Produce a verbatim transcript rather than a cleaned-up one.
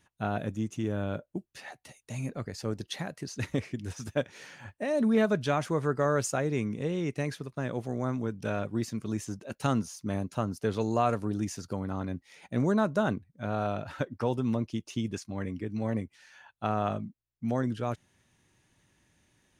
Uh, Aditya, oops, dang it. Okay, so the chat is does that, and we have a Joshua Vergara sighting. Hey, thanks for the plan. Overwhelmed with uh, recent releases, uh, tons, man, tons. There's a lot of releases going on, and and we're not done. Uh, Golden Monkey Tea this morning. Good morning, um, morning, Josh.